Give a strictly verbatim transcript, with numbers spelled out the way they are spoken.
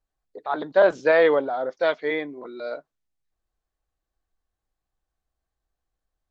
اتعلمتها ازاي ولا عرفتها فين ولا؟